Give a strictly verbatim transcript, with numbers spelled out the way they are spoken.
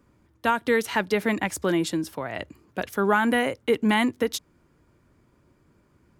Doctors have different explanations for it, but for Rhonda, it meant that she